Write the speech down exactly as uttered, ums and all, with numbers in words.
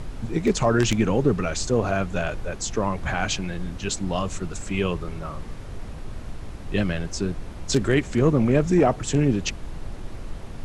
it gets harder as you get older, but I still have that that strong passion and just love for the field. And um, yeah, man, it's a it's a great field, and we have the opportunity to